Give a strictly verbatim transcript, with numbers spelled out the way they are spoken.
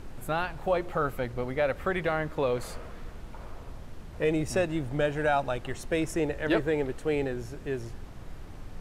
It's not quite perfect, but we got it pretty darn close. And you said you've measured out like your spacing, everything yep. in between is is